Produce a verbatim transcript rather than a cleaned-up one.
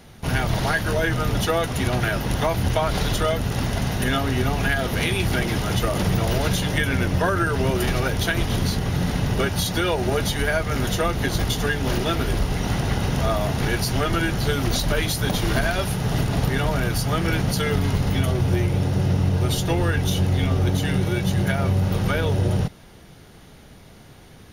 You don't have a microwave in the truck. You don't have a coffee pot in the truck. You know, you don't have anything in the truck. You know, once you get an inverter, well, you know, that changes. But still, what you have in the truck is extremely limited. Uh, it's limited to the space that you have, you know, and it's limited to, you know, the the storage, you know, that you that you have available.